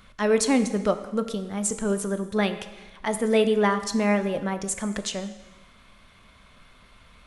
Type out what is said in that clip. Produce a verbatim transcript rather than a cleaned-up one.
I returned the book, looking, I suppose, a little blank, as the lady laughed merrily at my discomfiture.